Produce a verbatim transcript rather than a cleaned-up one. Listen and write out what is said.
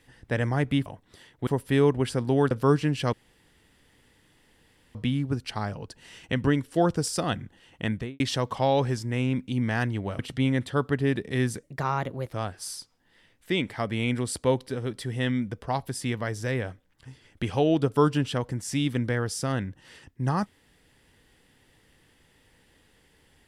that it might be fulfilled which the Lord, the virgin shall be with child, and bring forth a son, and they shall call his name Emmanuel, which being interpreted is God with us. Think how the angel spoke to, to him the prophecy of Isaiah. Behold, a virgin shall conceive and bear a son, not